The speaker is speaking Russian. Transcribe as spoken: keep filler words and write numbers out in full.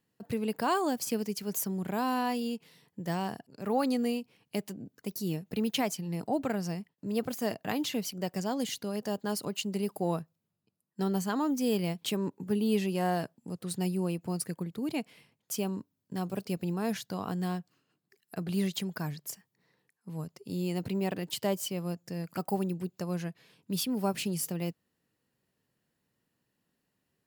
привлекало все вот эти вот самураи, да, ронины. Это такие примечательные образы. Мне просто раньше всегда казалось, что это от нас очень далеко. Но на самом деле, чем ближе я вот узнаю о японской культуре, тем, наоборот, я понимаю, что она ближе, чем кажется. Вот. И, например, читать вот какого-нибудь того же Мисиму вообще не составляет